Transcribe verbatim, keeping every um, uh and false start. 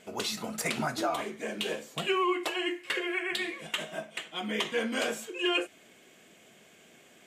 The way she's gonna take my job. You made that mess. What? You did, King. I made that mess. Yes.